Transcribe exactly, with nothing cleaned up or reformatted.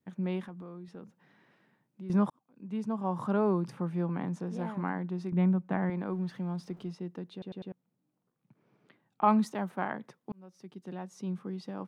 echt mega boos. Dat, die, is nog, die is nogal groot voor veel mensen, ja. zeg maar. Dus ik denk dat daarin ook misschien wel een stukje zit dat je, je angst ervaart om dat stukje te laten zien voor jezelf.